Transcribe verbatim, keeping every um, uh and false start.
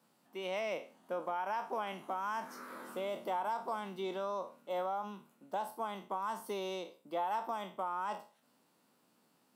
है तो बारह पॉइंट पाँच से तेरह पॉइंट ज़ीरो एवं दस पॉइंट पाँच से ग्यारह पॉइंट पाँच